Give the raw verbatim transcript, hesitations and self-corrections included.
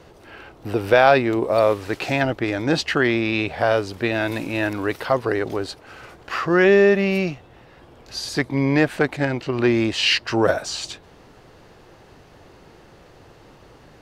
The value of the canopy in this tree has been in recovery. It was pretty significantly stressed.